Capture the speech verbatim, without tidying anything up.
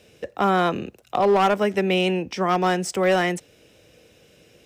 Um, a lot of like the main drama and storylines